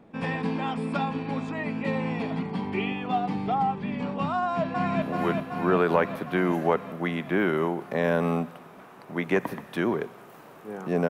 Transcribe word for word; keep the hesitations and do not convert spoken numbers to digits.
Would really like to do what we do, and we get to do it. Yeah. You know.